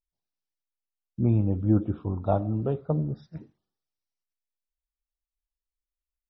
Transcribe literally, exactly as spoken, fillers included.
me in a beautiful garden by commission.